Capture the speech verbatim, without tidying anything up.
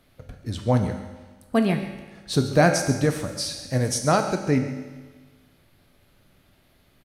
is one year. One year. So that's the difference. And it's not that they